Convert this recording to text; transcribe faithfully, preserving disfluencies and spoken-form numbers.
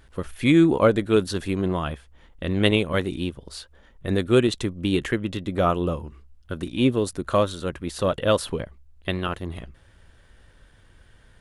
For few are the goods of human life, and many are the evils. And the good is to be attributed to God alone. Of the evils, the causes are to be sought elsewhere, and not in him.